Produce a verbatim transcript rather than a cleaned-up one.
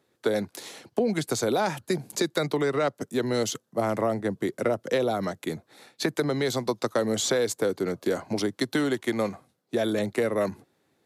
Punkista se lähti, sitten tuli rap ja myös vähän rankempi rap-elämäkin. Sitten me mies on totta kai myös seesteytynyt ja musiikkityylikin on jälleen kerran